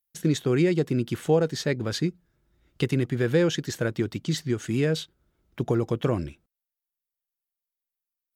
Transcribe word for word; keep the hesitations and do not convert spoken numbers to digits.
στην ιστορία για την νικηφόρα της έκβαση και την επιβεβαίωση της στρατιωτικής ιδιοφυΐας του Κολοκοτρώνη.